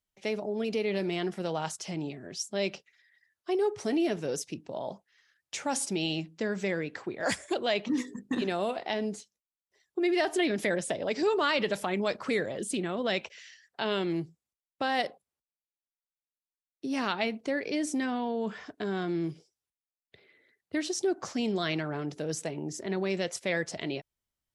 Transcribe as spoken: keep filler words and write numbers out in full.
they've only dated a man for the last ten years. Like, I know plenty of those people. Trust me, they're very queer. Like, you know, and well, maybe that's not even fair to say. Like, who am I to define what queer is, you know, like, um, but yeah, I, there is no, um, there's just no clean line around those things in a way that's fair to any of them.